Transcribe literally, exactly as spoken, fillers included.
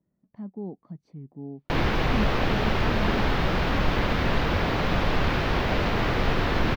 하고 거칠고